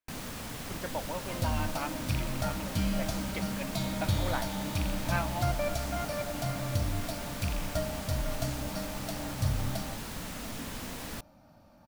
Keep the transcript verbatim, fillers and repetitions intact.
คุณจะบอกว่าเวลาตามตามแต่คุณเก็บเงินตั้งเท่าไหร่ค่าห้อง